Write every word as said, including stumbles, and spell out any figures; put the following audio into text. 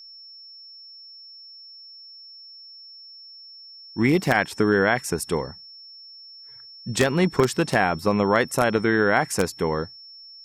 Reattach the rear access door. Gently push the tabs on the right side of the rear access door